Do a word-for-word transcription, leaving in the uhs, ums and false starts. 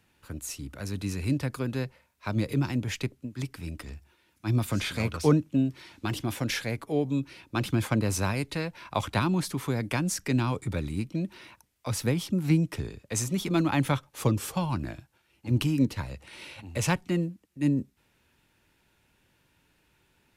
Prinzip. Also diese Hintergründe haben ja immer einen bestimmten Blickwinkel. Manchmal von schräg genau unten, manchmal von schräg oben, manchmal von der Seite. Auch da musst du vorher ganz genau überlegen, aus welchem Winkel. Es ist nicht immer nur einfach von vorne. Im Gegenteil. Mhm. Es hat einen, einen